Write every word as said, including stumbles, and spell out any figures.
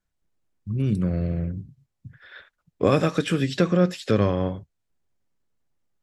いいなぁ。わあ、なんかちょっと行きたくなってきたな。